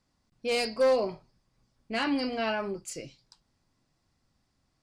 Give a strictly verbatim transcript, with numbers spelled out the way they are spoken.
Yego namwe mwaramutse